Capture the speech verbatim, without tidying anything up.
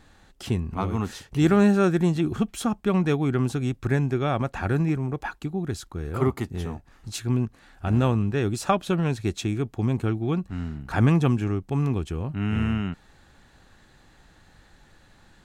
킨, 마그노치킨. 뭐 이런 회사들이 이제 흡수 합병되고 이러면서 이 브랜드가 아마 다른 이름으로 바뀌고 그랬을 거예요. 그렇겠죠. 예. 지금은 안 나오는데 여기 사업설명서 개최 이거 보면 결국은 음. 가맹점주를 뽑는 거죠. 음. 예.